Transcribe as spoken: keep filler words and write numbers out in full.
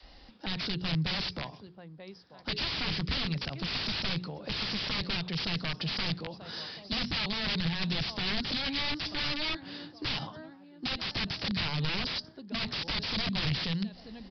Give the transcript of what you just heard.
actually playing baseball. Actually playing baseball. It just starts repeating itself. It's just a cycle. It's just a cycle after cycle after cycle. You thought we were going to have these phones in our hands forever? No. Next step's the goggles. Next step's integration.